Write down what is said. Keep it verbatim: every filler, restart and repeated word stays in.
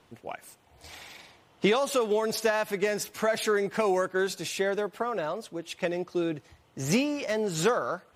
wife. He also warned staff against pressuring coworkers to share their pronouns, which can include Z and Zer,